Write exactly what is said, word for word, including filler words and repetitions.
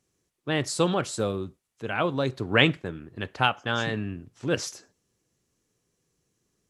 Man, it's so much so that I would like to rank them in a top nine list.